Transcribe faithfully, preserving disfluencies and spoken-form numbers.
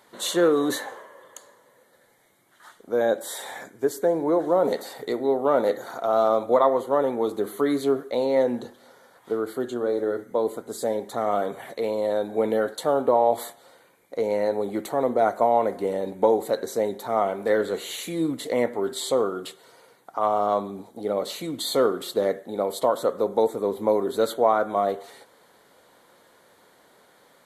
It shows that this thing will run it. It will run it. Um, what I was running was the freezer and the refrigerator both at the same time, and when they're turned off and when you turn them back on again both at the same time, there's a huge amperage surge. Um, you know, a huge surge that, you know, starts up the, both of those motors. That's why my